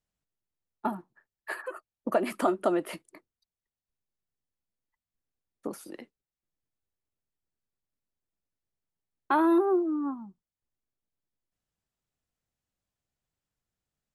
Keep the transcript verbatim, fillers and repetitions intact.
あ、お金た、貯めて。そうっすね。ああ、